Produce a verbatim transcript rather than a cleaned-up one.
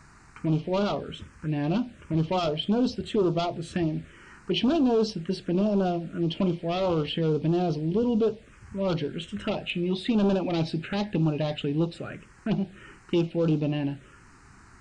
twenty-four hours. Banana, twenty-four hours. Notice the two are about the same. But you might notice that this banana in the twenty-four hours here, the banana is a little bit larger, just a touch. And you'll see in a minute when I subtract them what it actually looks like. Day forty banana.